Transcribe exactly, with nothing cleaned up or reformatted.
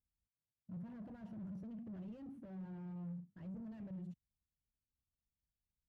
فاحنا طبعا عشان مخصصين اجتماعيين فعايزين نعمل